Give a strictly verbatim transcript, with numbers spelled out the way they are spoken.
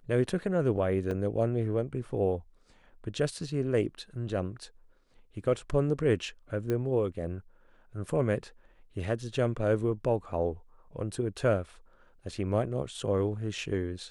Now he took another way than the one he went before, but just as he leaped and jumped, he got upon the bridge over the moor again, and from it he had to jump over a bog hole onto a turf, that he might not soil his shoes.